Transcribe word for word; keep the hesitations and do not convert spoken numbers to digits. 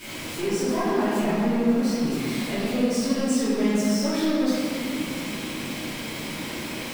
Is a satellite Catholic university, educating students through grants of social